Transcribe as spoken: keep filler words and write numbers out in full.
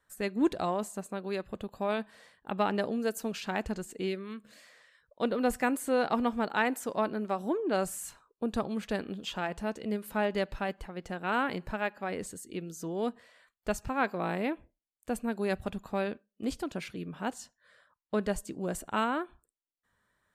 sehr gut aus, das Nagoya-Protokoll, aber an der Umsetzung scheitert es eben. Und um das Ganze auch nochmal einzuordnen, warum das unter Umständen scheitert, in dem Fall der Paitavitara in Paraguay ist es eben so, dass Paraguay das Nagoya-Protokoll nicht unterschrieben hat und dass die U S A